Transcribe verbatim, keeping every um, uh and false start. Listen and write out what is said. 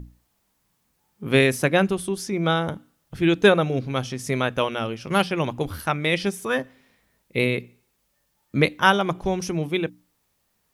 וסגנטוס הוא סיימה אפילו יותר נמוך ממה שסיימה את העונה הראשונה שלו, מקום חמש עשרה, מעל המקום שמוביל